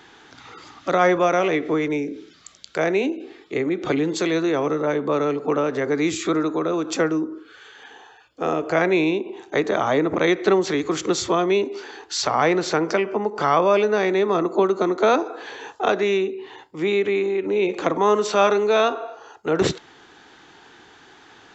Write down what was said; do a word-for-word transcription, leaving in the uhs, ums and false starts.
రాయబారాలు అయిపోయినాయి, కానీ ఏమీ ఫలించలేదు. ఎవరి రాయబారాలు కూడా, జగదీశ్వరుడు కూడా వచ్చాడు కానీ అయితే ఆయన ప్రయత్నం శ్రీకృష్ణస్వామి ఆయన సంకల్పము కావాలని ఆయనేమో అనుకోడు కనుక అది వీరిని కర్మానుసారంగా నడుస్తూ